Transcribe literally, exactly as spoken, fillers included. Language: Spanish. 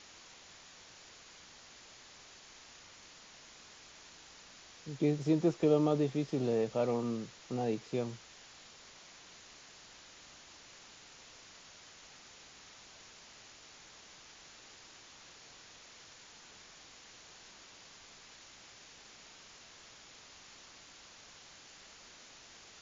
¿Qué sientes que va más difícil de dejar un- una adicción?